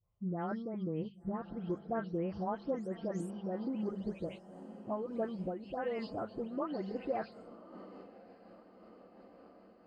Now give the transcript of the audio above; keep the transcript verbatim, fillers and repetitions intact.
ನಾನ್ ಮೊನ್ನೆ ರಾತ್ರಿ ಗೊತ್ತಾಗದೆ ಹಾಸ್ಟೆಲ್ ಮೆಟ್ಟಲ್ಲಿ ನಲ್ಲಿ ಮುರಿದ್ಬಿಟ್ಟೆ. ಅವ್ರು ನನ್ಗೆ ಬೈತಾರೆ ಅಂತ ತುಂಬಾ ಹೆದರಿಕೆ ಆಗ್ತದೆ.